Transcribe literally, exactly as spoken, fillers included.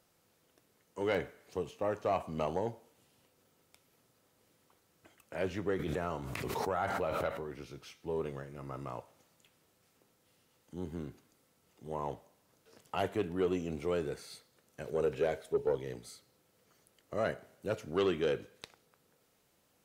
Okay, so it starts off mellow. As you break it down, the cracked black pepper is just exploding right now in my mouth. Mm-hmm. Wow. I could really enjoy this at one of Jack's football games. All right, that's really good.